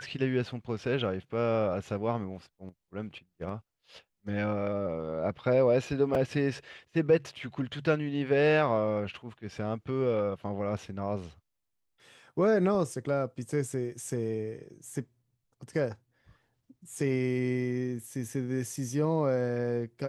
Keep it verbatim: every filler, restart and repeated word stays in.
ce qu'il a eu à son procès, j'arrive pas à savoir, mais bon, c'est pas mon problème, tu te diras. Mais euh, après, ouais, c'est dommage, c'est c'est bête, tu coules tout un univers, euh, je trouve que c'est un peu, euh, enfin voilà, c'est naze. Ouais, non, c'est clair. Puis tu sais, c'est, c'est, c'est- en tout cas, c'est, c'est, c'est des décisions, euh, quand,